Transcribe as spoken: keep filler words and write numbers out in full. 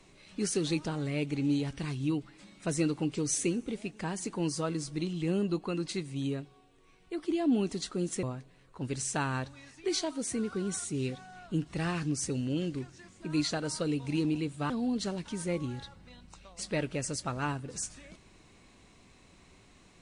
E o seu jeito alegre me atraiu, fazendo com que eu sempre ficasse com os olhos brilhando quando te via. Eu queria muito te conhecer, conversar, deixar você me conhecer, entrar no seu mundo e deixar a sua alegria me levar aonde ela quiser ir. Espero que essas palavras